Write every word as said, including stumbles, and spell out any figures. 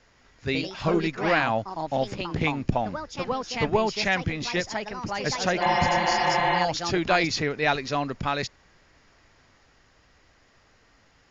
the Holy Grail of ping pong. The World Championship, the World Championship has taken place, has taken place in the last two days here at the Alexandra Palace.